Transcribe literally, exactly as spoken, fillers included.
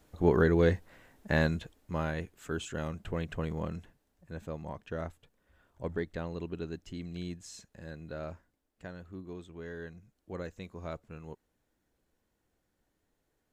talk about right away, and my first round twenty twenty-one N F L mock draft. I'll break down a little bit of the team needs and uh, kind of who goes where and what I think will happen and what